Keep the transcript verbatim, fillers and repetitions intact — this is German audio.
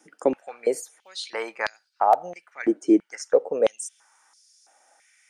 Kompromissvorschläge haben die Qualität des Dokuments